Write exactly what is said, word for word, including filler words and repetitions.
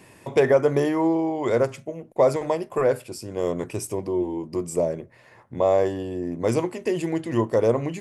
uma pegada meio. Era tipo um- quase um Minecraft, assim, na, na questão do, do design. Mas, mas eu nunca entendi muito o jogo, cara. Era muito